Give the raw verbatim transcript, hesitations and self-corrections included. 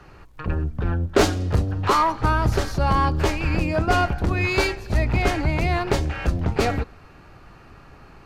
Our high society love tweets sticking in. If